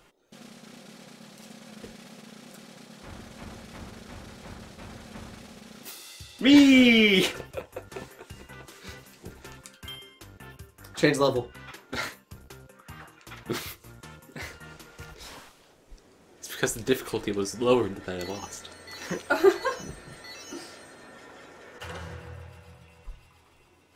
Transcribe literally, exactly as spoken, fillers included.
Me. Change level. It's because the difficulty was lowered that I lost.